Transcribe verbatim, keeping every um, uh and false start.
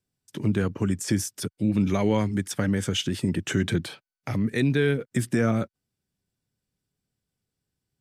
und der Polizist Ruven Lauer mit zwei Messerstichen getötet. Am Ende ist der